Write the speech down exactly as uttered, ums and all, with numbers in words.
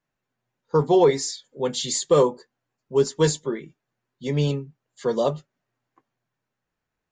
Her voice, when she spoke, was whispery. "You mean, for love?"